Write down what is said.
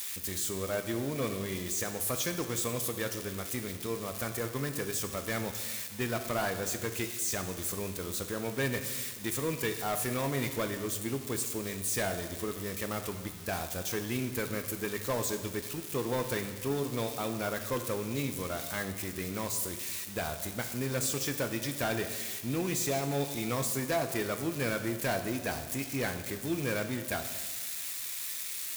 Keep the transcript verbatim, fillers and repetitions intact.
Su Radio uno noi stiamo facendo questo nostro viaggio del mattino intorno a tanti argomenti. Adesso parliamo della privacy, perché siamo di fronte, lo sappiamo bene, di fronte a fenomeni quali lo sviluppo esponenziale di quello che viene chiamato big data, cioè l'internet delle cose, dove tutto ruota intorno a una raccolta onnivora anche dei nostri dati. Ma nella società digitale noi siamo i nostri dati, e la vulnerabilità dei dati è anche vulnerabilità